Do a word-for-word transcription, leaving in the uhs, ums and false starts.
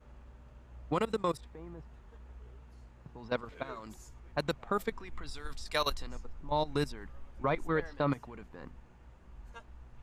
One of the most famous fossils ever found had the perfectly preserved skeleton of a small lizard right where its stomach would have been.